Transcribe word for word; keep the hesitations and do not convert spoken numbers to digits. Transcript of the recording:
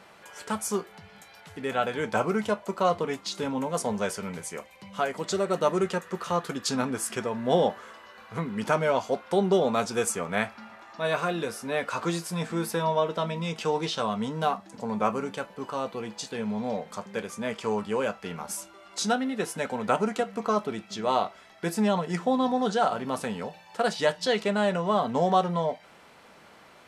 ふたつ入れられるダブルキャップカートリッジというものが存在するんですよ。はい、こちらがダブルキャップカートリッジなんですけども、うん、見た目はほとんど同じですよね。まあ、やはりですね、確実に風船を割るために競技者はみんなこのダブルキャップカートリッジというものを買ってですね、競技をやっています。ちなみにですね、このダブルキャップカートリッジは別にあの違法なものじゃありませんよ。ただしやっちゃいけないのはノーマルの